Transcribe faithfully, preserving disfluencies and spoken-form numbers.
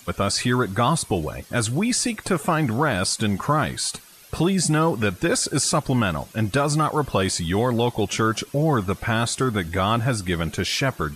with us here at Gospel Way as we seek to find rest in Christ. Please know that this is supplemental and does not replace your local church or the pastor that God has given to shepherd